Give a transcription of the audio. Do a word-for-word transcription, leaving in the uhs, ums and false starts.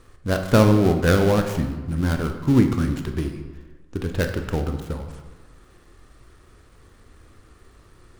That fellow will bear watching, no matter who he claims to be, the detective told himself.